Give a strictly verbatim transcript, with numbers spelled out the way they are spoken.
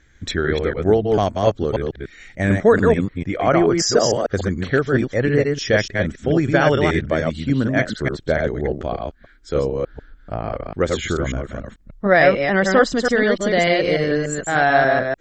material that WorldPop uploaded, and importantly, the audio itself has been carefully edited, checked, and fully validated by the human experts back at WorldPop. So, uh, rest assured on that front. Right, and our source material today is uh,